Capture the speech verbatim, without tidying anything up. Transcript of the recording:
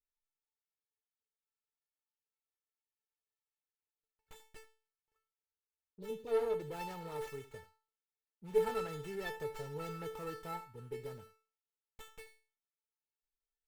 Na mpaghara ọdịda anyanwụ Afrịka, ndị ha na Naịjirịa kacha nwee mmekọrịta bụ ndị Ghana.